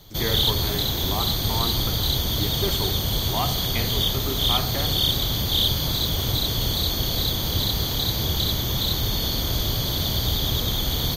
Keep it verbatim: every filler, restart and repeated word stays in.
Garrett Fortnite, Locked On Clippers, the official Los Angeles Clippers podcast.